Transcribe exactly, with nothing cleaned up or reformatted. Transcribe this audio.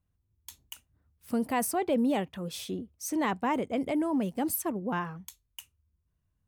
Funkaso da miyar taushe suna ba da ɗanɗano mai gamsarwa.